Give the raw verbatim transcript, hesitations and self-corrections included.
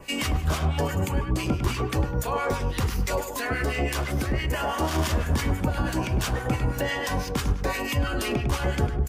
Come on with me, party, let's go turn it upside down. Everybody, get dance, be only one.